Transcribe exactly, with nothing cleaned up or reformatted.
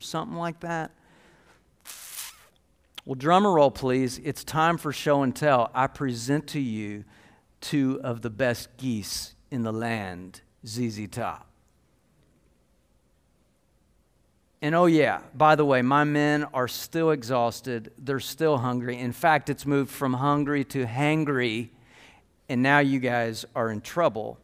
something like that. Well, drummer roll, please. It's time for show and tell. I present to you two of the best geese in the land, Z Z Top. And oh yeah, by the way, my men are still exhausted. They're still hungry. In fact, it's moved from hungry to hangry, and now you guys are in trouble.